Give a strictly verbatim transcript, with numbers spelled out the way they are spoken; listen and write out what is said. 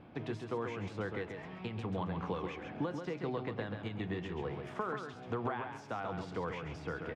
distortion circuits into one enclosure. Let's take a look at them individually. First, the rat-style distortion circuit.